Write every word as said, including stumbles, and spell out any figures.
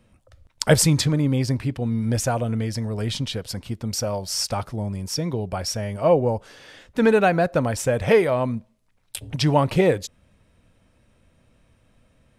I've seen too many amazing people miss out on amazing relationships and keep themselves stuck, lonely, and single by saying, oh, well, the minute I met them, I said, hey, um, do you want kids?